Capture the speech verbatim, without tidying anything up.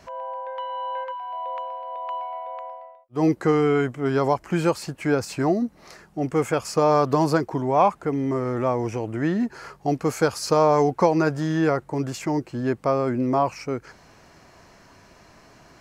Donc euh, il peut y avoir plusieurs situations. On peut faire ça dans un couloir comme euh, là aujourd'hui. On peut faire ça au cornadi à condition qu'il n'y ait pas une marche